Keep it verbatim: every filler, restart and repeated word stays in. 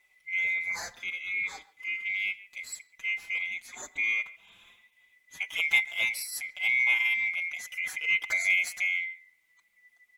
Sie ging den Hals zum Ende hin in das Griffeld befestigt.